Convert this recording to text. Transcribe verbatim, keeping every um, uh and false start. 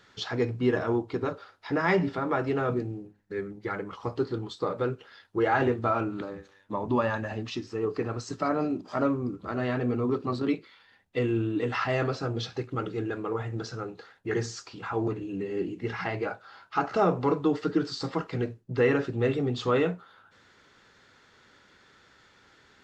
مش حاجة كبيرة أوي وكده. إحنا عادي فاهم، قاعدين بن يعني بنخطط للمستقبل، ويعلم بقى الموضوع يعني هيمشي إزاي وكده. بس فعلا أنا أنا يعني من وجهة نظري ال- الحياة مثلا مش هتكمل غير لما الواحد مثلا يريسك، يحاول يدير حاجة. حتى برضو فكرة السفر كانت دايرة في دماغي من شوية.